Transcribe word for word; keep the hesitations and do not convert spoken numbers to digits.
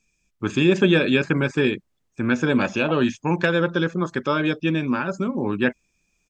Pues sí, eso ya, ya se me hace, se me hace demasiado. Y supongo que ha de haber teléfonos que todavía tienen más, ¿no? O ya